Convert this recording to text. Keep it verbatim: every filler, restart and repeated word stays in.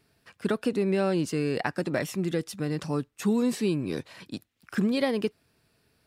그렇게 되면 이제 아까도 말씀드렸지만 더 좋은 수익률, 이 금리라는 게